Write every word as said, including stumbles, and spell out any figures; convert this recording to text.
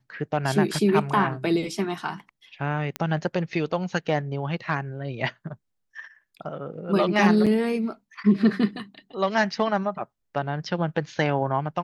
คือตอนนั้นชีวิตอะก็ชีวิตทำงานต่างไปเลยใช่ไหมคะใช่ตอนนั้นจะเป็นฟิลต้องสแกนนิ้วให้ทันอะไรอย่างเงี้ยเออเหมือนกันแล้วงานมันเลย อืม แล้วงานช่วงนั้นมาแบบตอนนั้นเชื่อมันเป็นเซลล์เนาะมันต้อง